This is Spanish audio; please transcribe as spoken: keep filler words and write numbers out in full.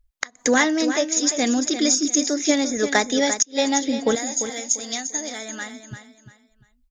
Actualmente existen múltiples instituciones educativas chilenas vinculadas a la enseñanza del alemán.